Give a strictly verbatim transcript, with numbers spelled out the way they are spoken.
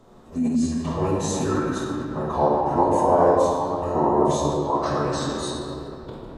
These time series are called profiles, curves, or traces.